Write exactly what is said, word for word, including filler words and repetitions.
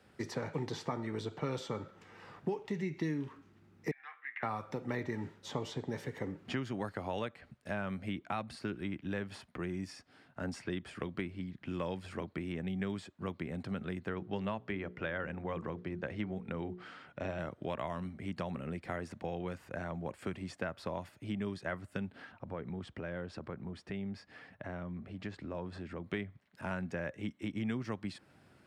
to understand you as a person. What did he do in that regard that made him so significant? Joe's a workaholic. Um, he absolutely lives, breathes and sleeps rugby. He loves rugby and he knows rugby intimately. There will not be a player in World Rugby that he won't know uh, what arm he dominantly carries the ball with, um, what foot he steps off. He knows everything about most players, about most teams. Um, he just loves his rugby, and uh, he, he knows rugby